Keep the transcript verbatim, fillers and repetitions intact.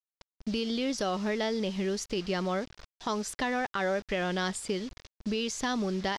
দিল্লীৰ জৱাহৰলাল নেহৰু ষ্টেডিয়ামৰ সংস্কাৰৰ আঁৰৰ প্ৰেৰণা আছিল বিৰছা মুণ্ডা